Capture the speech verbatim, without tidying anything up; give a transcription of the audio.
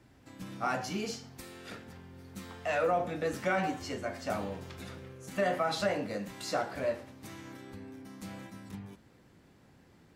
A dziś Europy bez granic się zachciało. Strefa Schengen, psia krew.